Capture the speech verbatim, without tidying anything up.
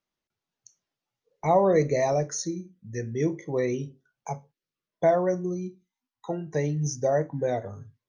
Our galaxy, the Milky Way, apparently contains dark matter.